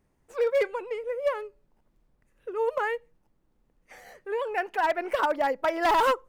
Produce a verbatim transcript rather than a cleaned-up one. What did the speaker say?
ฟิวพิมพ์วันนี้หรือยังรู้ไหมเรื่องนั้นกลายเป็นข่าวใหญ่ไปแล้ว